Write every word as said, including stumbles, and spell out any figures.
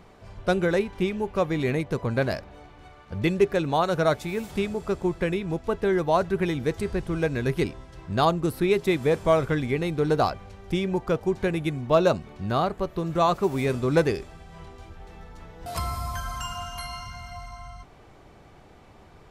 தங்களை திமுகவில் இணைத்துக் கொண்டனர். திண்டுக்கல் மாநகராட்சியில் திமுக கூட்டணி முப்பத்தேழு வார்டுகளில் வெற்றி பெற்றுள்ள நிலையில் நான்கு சுயேட்சை வேட்பாளர்கள் இணைந்துள்ளதால் திமுக கூட்டணியின் பலம் நாற்பத்தொன்றாக உயர்ந்துள்ளது.